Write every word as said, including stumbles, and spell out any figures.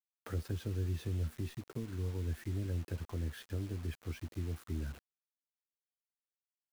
El proceso de diseño físico luego define la interconexión del dispositivo final.